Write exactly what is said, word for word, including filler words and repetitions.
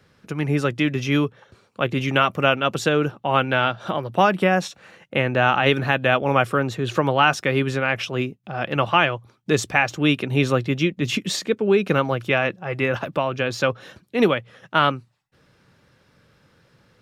I mean, he's like, dude, did you, like, did you not put out an episode on uh, on the podcast? And uh, I even had uh, one of my friends who's from Alaska. He was in actually uh, in Ohio this past week, and he's like, did you did you skip a week? And I'm like, yeah, I, I did. I apologize. So anyway, um,